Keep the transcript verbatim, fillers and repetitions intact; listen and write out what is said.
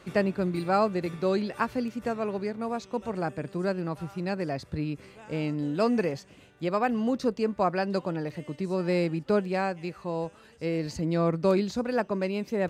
Británico en Bilbao, Derek Doyle, ha felicitado al gobierno vasco por la apertura de una oficina de la Esprit en Londres. Llevaban mucho tiempo hablando con el ejecutivo de Vitoria, dijo el señor Doyle, sobre la conveniencia de